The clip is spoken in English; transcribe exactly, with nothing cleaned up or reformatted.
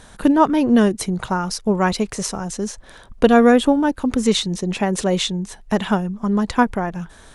could not make notes in class or write exercises, but I wrote all my compositions and translations at home on my typewriter.